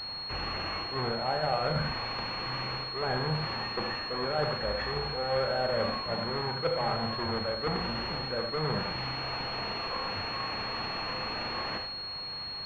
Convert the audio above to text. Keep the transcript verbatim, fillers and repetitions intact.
either I R, lens, for your eye protection, or add a, a green clip-on to the green.